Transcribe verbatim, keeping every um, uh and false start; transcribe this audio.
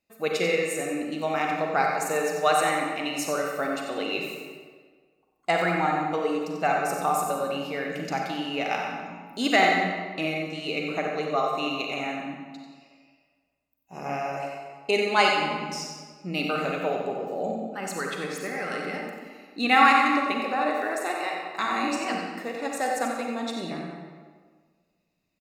witches and evil magical practices wasn't any sort of fringe belief. Everyone believed that that was a possibility here in Kentucky, um, even in the incredibly wealthy and uh, enlightened neighborhood of Old Louisville. Nice word choice there, I like it. You know, I had to think about it for a second. I could have said something much meaner.